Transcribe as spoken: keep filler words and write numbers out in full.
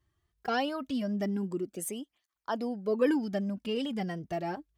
ಕಾಯೋಟಿಯೊಂದನ್ನು ಗುರುತಿಸಿ ಅದು ಬೊಗಳುವುದನ್ನು ಕೇಳಿದ ನಂತರ